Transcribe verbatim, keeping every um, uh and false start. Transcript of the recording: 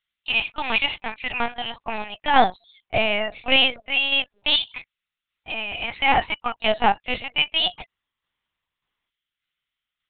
que es como ellos están firmando los comunicados. Eh, freeze the tick, eh, se hace porque, o sea, freeze the tick